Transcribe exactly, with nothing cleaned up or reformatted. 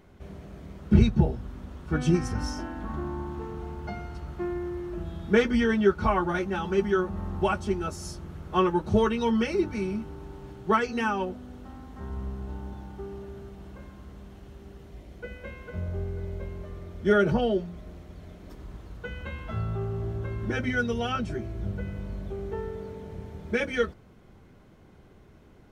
people for Jesus. Maybe you're in your car right now. Maybe you're watching us on a recording, or maybe right now you're at home. Maybe you're in the laundry. Maybe you're